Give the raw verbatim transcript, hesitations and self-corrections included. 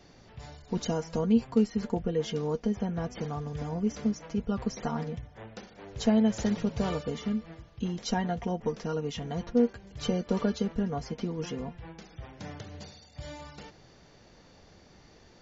U čast onih koji su izgubili živote za nacionalnu neovisnost i blagostanje. China Central Television i China Global Television Network će događaj prenositi uživo.